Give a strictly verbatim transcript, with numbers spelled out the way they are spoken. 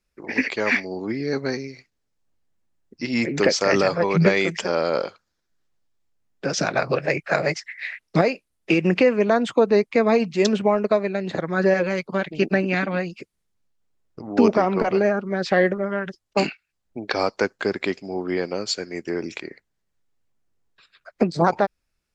वो क्या मूवी है भाई? ये तो साला गजब होना ही है। था। तो साला को नहीं था भाई। भाई इनके विलन्स को देख के भाई जेम्स बॉन्ड का विलन शर्मा जाएगा एक बार कि नहीं यार भाई, वो तू काम देखो कर भाई, ले यार मैं साइड में बैठ सकता घातक करके एक मूवी है ना सनी देओल की। हूँ।